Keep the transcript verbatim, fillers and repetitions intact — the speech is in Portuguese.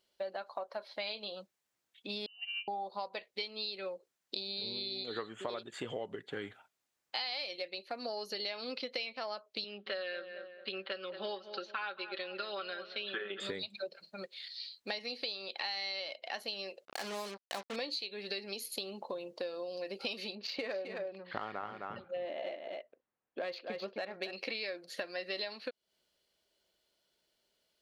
Dakota Fanning e o Robert De Niro. E... Hum, eu já ouvi falar e... desse Robert aí. É, ele é bem famoso. Ele é um que tem aquela pinta pinta no rosto, sabe? Grandona, assim. Sim, sim. Outra Mas, enfim, é, assim, no, é um filme antigo, de dois mil e cinco, então ele tem vinte anos. Caraca. É, eu acho que eu você acho era que bem criança, mas ele é um filme